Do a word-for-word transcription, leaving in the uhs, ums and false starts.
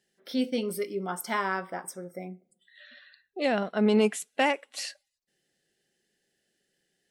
key things that you must have, that sort of thing. Yeah, I mean, expect